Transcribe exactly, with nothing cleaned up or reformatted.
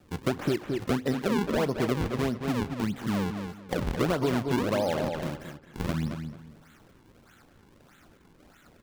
But to, and, and let me point out, okay, we're going to, into, we're not going into it at all.